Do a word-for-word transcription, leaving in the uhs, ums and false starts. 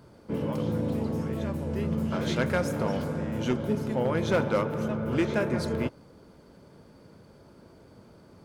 À chaque instant, je comprends et j'adopte l'état d'esprit